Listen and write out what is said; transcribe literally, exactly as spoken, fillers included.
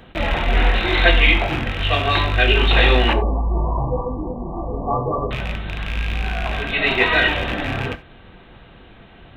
开局，双方还是采用突击的一些战术。